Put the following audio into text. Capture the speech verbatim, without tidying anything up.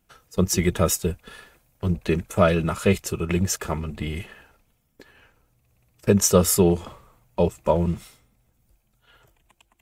sonstige Taste. Und den Pfeil nach rechts oder links kann man die Fenster so aufbauen.